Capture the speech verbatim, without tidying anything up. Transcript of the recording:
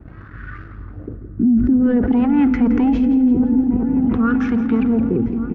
Твое время две тысячи двадцать первый год.